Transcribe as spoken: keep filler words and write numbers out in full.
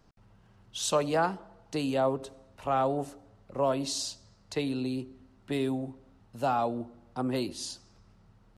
Soia, deuawd, prawf, roes, teulu, byw, ddaw, amheus.